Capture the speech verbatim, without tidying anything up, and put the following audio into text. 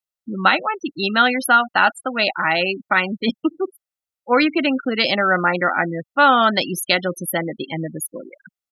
You might want to email yourself. That's the way I find things. Or you could include it in a reminder on your phone that you schedule to send at the end of the school year.